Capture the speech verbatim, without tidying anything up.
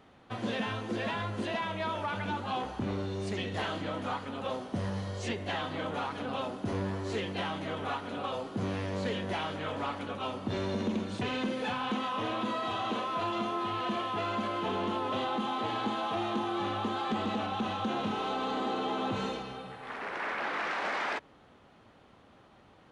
Sit down, sit down, sit down, you're rocking the boat. Sit down, you're rocking the boat. Sit down, you're rocking the boat. Sit down, you're rocking the boat. Sit down, you're rocking the boat. Sit down.